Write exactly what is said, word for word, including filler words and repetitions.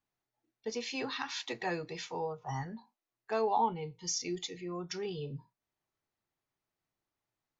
But if you have to go before then, go on in pursuit of your dream.